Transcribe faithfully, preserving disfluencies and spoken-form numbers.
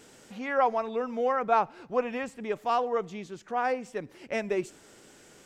Here I want to learn more about what it is to be a follower of Jesus Christ, and, and they